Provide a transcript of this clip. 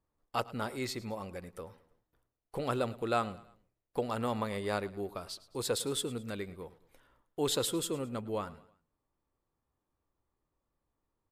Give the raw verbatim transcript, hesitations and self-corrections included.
at naisip mo ang ganito, kung alam ko lang kung ano ang mangyayari bukas o sa susunod na linggo o sa susunod na buwan,